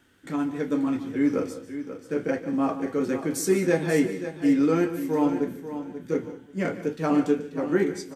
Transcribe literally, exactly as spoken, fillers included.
can't have the money to do this, to back them up, because they could see that, hey, he learned from the, the you know, the talented Rodriguez.